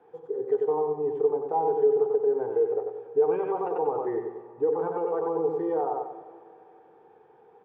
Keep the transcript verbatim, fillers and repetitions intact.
que son instrumentales y otros que tienen letras. Y a mí me pasa como a ti. Yo, por ejemplo, Paco de Lucía,